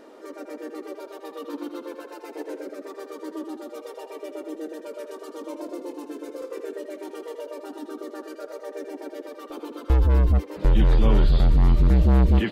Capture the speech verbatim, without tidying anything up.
You close. You